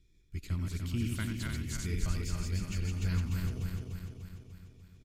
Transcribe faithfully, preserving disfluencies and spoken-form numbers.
becomes a key factor in Spearfight's eventual downfall.